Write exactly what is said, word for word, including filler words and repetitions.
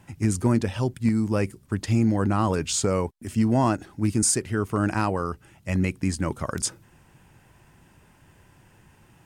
is going to help you like retain more knowledge. So if you want, we can sit here for an hour and make these note cards.